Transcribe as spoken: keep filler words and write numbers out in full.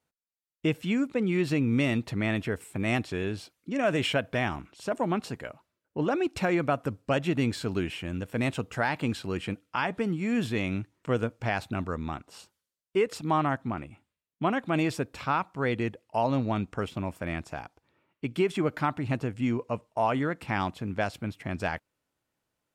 If you've been using Mint to manage your finances, you know they shut down several months ago. Well, let me tell you about the budgeting solution, the financial tracking solution I've been using for the past number of months. It's Monarch Money. Monarch Money is the top-rated all-in-one personal finance app. It gives you a comprehensive view of all your accounts, investments, transactions.